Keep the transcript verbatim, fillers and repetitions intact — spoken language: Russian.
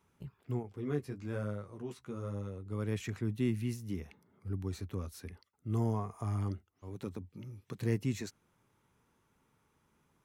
Ну, понимаете, для русскоговорящих людей везде, в любой ситуации. Но а, вот это патриотическое